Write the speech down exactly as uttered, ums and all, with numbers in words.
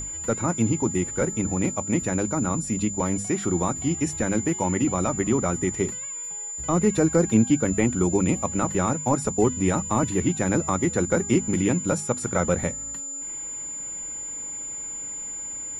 तथा इन्हीं को देखकर इन्होंने अपने चैनल का नाम सीजी क्वाइंस से शुरुआत की। इस चैनल पे कॉमेडी वाला वीडियो डालते थे। आगे चलकर इनकी कंटेंट लोगों ने अपना प्यार और सपोर्ट दिया। आज यही चैनल आगे चलकर एक मिलियन प्लस सब्सक्राइबर है।